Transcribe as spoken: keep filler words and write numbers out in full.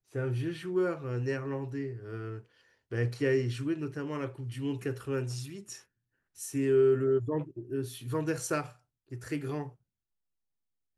C'est un vieux joueur euh, néerlandais euh, bah, qui a joué notamment à la Coupe du Monde quatre-vingt-dix-huit. C'est euh, le Van, euh, Van der Sar, qui est très grand.